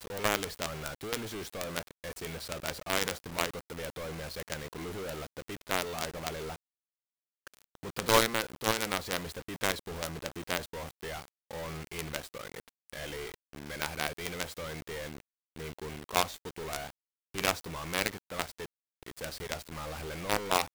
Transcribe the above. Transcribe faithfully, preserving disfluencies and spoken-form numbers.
oleellista on nämä työllisyystoimet, että sinne saataisiin aidosti vaikuttavia toimia sekä niin kuin lyhyellä että pitkällä aikavälillä. Mutta toime, toinen asia, mistä pitäisi puhua ja mitä pitäisi pohtia, on investoinnit. Eli me nähdään, että investointien niin kuin kasvu tulee hidastumaan merkittävästi, itse asiassa hidastumaan lähelle nollaa,